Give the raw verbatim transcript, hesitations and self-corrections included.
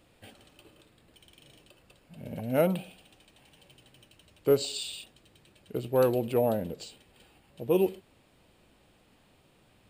And this is where we'll join. It's a little